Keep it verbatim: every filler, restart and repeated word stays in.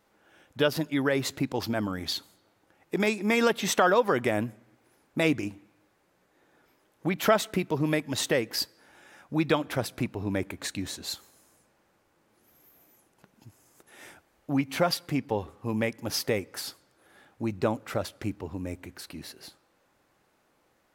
doesn't erase people's memories. It may, it may let you start over again, maybe. We trust people who make mistakes. We don't trust people who make excuses. We trust people who make mistakes. We don't trust people who make excuses.